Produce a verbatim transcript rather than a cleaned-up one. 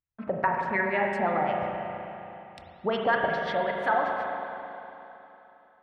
the bacteria to like wake up and show itself.